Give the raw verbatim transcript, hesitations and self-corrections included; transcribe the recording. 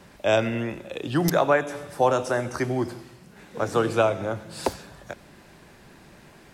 Ähm, Jugendarbeit fordert seinen Tribut. Was soll ich sagen, ne?